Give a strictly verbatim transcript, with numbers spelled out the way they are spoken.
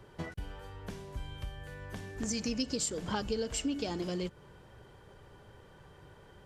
जी TV के show भाग्य लक्ष्मी के आने वाले